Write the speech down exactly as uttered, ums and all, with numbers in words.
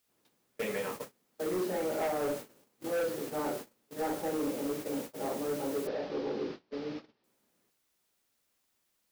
They may not. Are you saying uh, MERS is not, you're not claiming anything about MERS under the equitable relief?